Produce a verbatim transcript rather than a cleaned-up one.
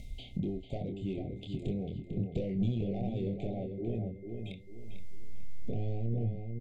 do cara que, que tem um, um terninho lá e aquela. Ah, não.